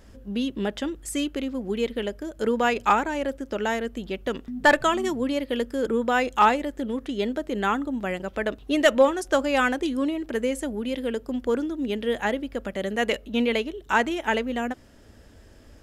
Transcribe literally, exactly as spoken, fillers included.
B மற்றும் C பிரிவு ஊழியர்களுக்கு ரூபாய் ஆறாயிரத்து தொள்ளாயிரத்து எட்டும் தற்காலிக ஊழியர்களுக்கு ரூபாய் ஆயிரத்து நூற்றி எண்பத்தி நான்கும் வழங்கப்படும். இந்த போனஸ் தொகையானது யூனியன் பிரதேச ஊழியர்களுக்கும் பொருந்தும் என்று அறிவிக்கப்பட்டிருந்தது. இந்நிலையில் அதே அளவிலான